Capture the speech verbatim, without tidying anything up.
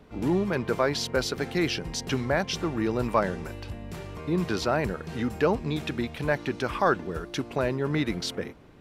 room and device specifications to match the real environment. In Designer, you don't need to be connected to hardware to plan your meeting space.